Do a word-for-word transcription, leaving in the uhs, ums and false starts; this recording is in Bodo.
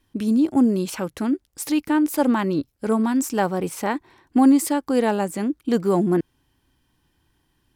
बिनि उननि सावथुन श्रीकान्त शर्मानि र'मान्स लावारिसआ मनीषा क'इरालाजों लोगोआवमोन।